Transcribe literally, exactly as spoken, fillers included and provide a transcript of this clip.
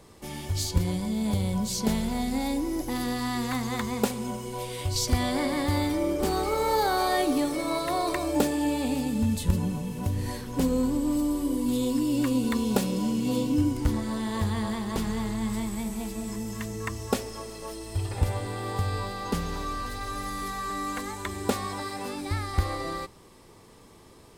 深深爱，山坡永连住无垠台。